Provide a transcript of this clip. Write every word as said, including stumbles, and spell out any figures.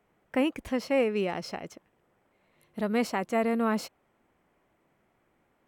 કંઈક થશે એવી આશા છે. રમેશ આચાર્યનો આશા